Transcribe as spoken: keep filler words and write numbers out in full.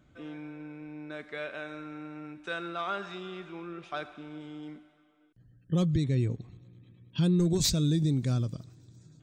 إنك أنت العزيز الحكيم. ربي قيو هنوغو سلدين قالدا